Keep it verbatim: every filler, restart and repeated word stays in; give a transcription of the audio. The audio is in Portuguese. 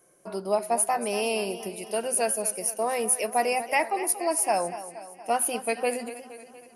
do do afastamento, de todas essas questões, eu parei até com a musculação. Então, assim, foi coisa de